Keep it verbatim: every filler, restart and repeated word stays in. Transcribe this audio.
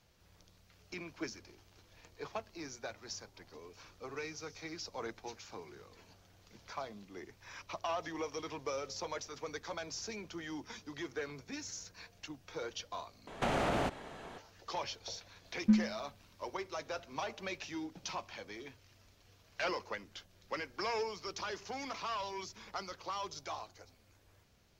Inquisitive. What is that receptacle? A razor case or a portfolio? Kindly. Ah, do you love the little birds so much that when they come and sing to you, you give them this to perch on? Cautious. Take care. A weight like that might make you top-heavy. Eloquent. When it blows, the typhoon howls and the clouds darken.